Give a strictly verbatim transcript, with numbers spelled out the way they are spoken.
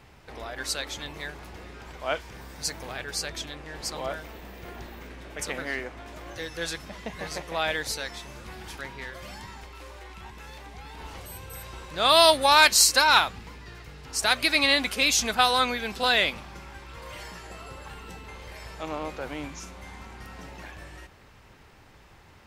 A glider section in here. What? There's a glider section in here somewhere. What? I it's can't over, hear you. There, there's a there's a glider section. It's right here. No, watch! Stop! Stop giving an indication of how long we've been playing. I don't know what that means.